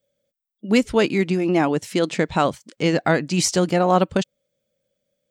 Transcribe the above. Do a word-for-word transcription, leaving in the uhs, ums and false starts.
With what you're doing now with Field Trip Health, is, are, do you still get a lot of push?